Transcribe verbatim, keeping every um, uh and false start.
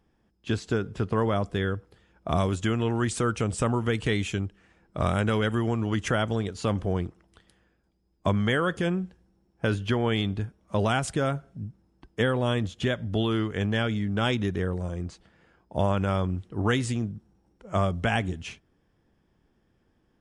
just to, to throw out there. Uh, I was doing a little research on summer vacation. Uh, I know everyone will be traveling at some point. American has joined Alaska Airlines, JetBlue, and now United Airlines on um, raising uh, baggage.